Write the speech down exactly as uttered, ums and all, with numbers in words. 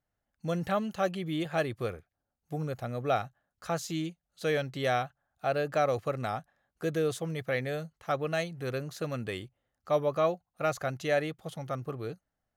"मोनथाम थागिबि हारिफोर, बुंनो थाङोब्ला खासी, जयन्तिया आरो गार'फोरना गोदो समनिफ्रायनो थाबोनाय दोरों सोमोन्दै गावबागाव राजखान्थियारि फसंथानफोरबो"